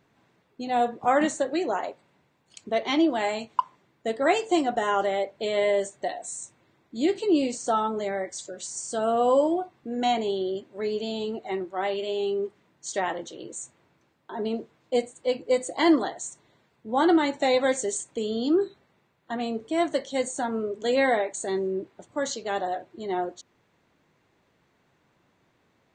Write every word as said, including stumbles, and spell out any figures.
you know, artists that we like. But anyway, the great thing about it is this. You can use song lyrics for so many reading and writing strategies. I mean, it's, it, it's endless. One of my favorites is theme. I mean, give the kids some lyrics, and of course you gotta, you know,